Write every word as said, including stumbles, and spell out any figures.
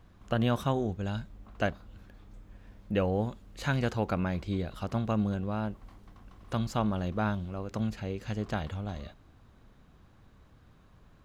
ตอนนี้เอาเข้าอู่ไปแล้วแต่เดี๋ยวช่างจะโทรกลับมาอีกทีอ่ะเขาต้องประเมินว่าต้องซ่อมอะไรบ้างแล้วต้องใช้ค่าใช้จ่ายเท่าไหร่อ่ะ